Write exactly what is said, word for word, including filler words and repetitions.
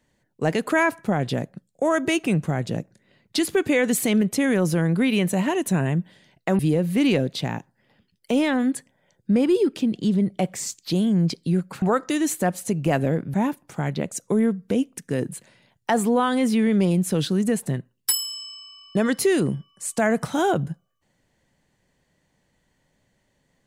like a craft project or a baking project. Just prepare the same materials or ingredients ahead of time and via video chat. And maybe you can even exchange your work through the steps together, craft projects or your baked goods, as long as you remain socially distant. Number two, start a club.